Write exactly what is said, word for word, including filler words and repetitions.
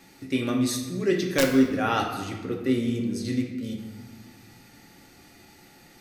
tem uma mistura de carboidratos, de proteínas, de lipídios,